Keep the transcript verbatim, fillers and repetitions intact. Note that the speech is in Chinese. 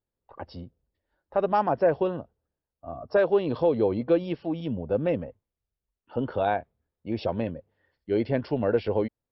打击。他的妈妈再婚了啊，再婚以后有一个异父异母的妹妹，很可爱，一个小妹妹。有一天出门的时候